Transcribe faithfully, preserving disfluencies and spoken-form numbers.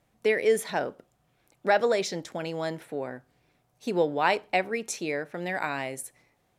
There is hope. Revelation twenty-one four. He will wipe every tear from their eyes.